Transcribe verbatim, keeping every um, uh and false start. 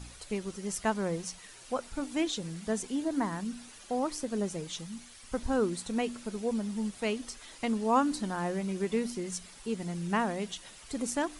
to be able to discover is, what provision does either man or civilization propose to make for the woman whom fate and wanton irony reduces, even in marriage, to the self